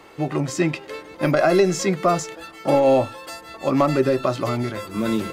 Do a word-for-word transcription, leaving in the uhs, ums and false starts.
buklong sink. En bij Eileen sink pas, oh, all man bij die pas lo hangere. Money,